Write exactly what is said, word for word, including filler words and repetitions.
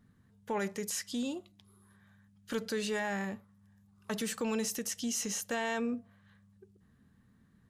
politický, protože ať už komunistický systém